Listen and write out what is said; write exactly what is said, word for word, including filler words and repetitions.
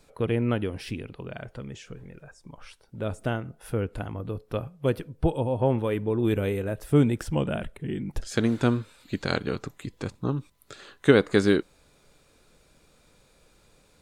akkor én nagyon sírdogáltam is, hogy mi lesz most. De aztán föltámadott a, vagy a honvaiból újraélet főnix madárként. Szerintem kitárgyaltuk Kittet, nem? Következő